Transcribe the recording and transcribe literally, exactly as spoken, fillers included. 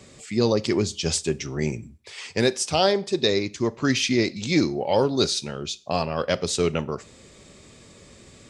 feel like it was just a dream. And it's time today to appreciate you, our listeners, on our episode number